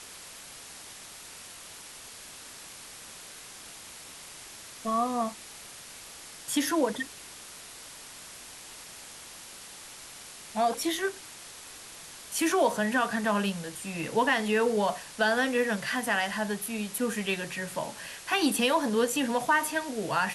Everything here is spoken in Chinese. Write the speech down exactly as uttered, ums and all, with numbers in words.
哦，其实我真，哦，其实其实我很少看赵丽颖的剧，我感觉我完完整整看下来她的剧就是这个《知否》，她以前有很多剧，什么《花千骨》啊。